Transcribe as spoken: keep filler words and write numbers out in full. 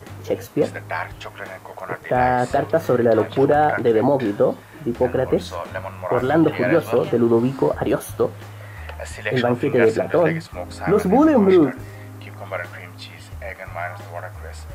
Shakespeare. Está Cartas sobre la locura de Demócrito, de Hipócrates. Orlando Furioso, de Ludovico Ariosto. El banquete de Platón. Los Bolingbroke.